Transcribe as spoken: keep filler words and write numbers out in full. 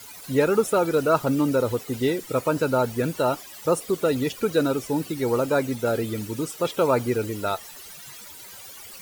ಎರಡು ಸಾವಿರದ ಹನ್ನೊಂದರ ಹೊತ್ತಿಗೆ ಪ್ರಪಂಚದಾದ್ಯಂತ ಪ್ರಸ್ತುತ ಎಷ್ಟು ಜನರು ಸೋಂಕಿಗೆ ಒಳಗಾಗಿದ್ದಾರೆ ಎಂಬುದು ಸ್ಪಷ್ಟವಾಗಿರಲಿಲ್ಲ.